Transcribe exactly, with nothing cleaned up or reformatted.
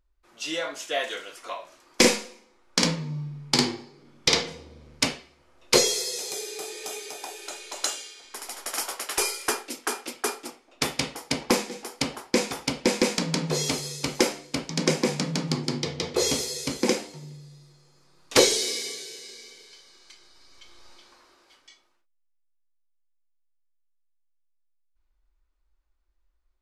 G M Standard it's called.